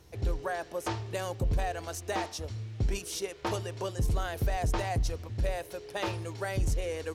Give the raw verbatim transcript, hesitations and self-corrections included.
The rappers, they don't compare to my stature. Beef shit, bullet bullets flying fast at you. Prepare for pain, the rain's here. The